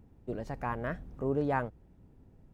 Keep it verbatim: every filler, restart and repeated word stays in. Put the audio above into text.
หยุดราชการนะรู้หรือยัง